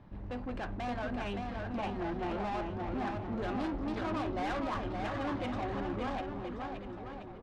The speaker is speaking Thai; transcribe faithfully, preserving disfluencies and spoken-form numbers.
ไปคุยกับแม่แล้วไงบอกหมอหมอรอหมอเนี่ยเหลือไม่ไม่เท่าไหร่แล้วอยากแล้วมันเป็นของหนูด้วย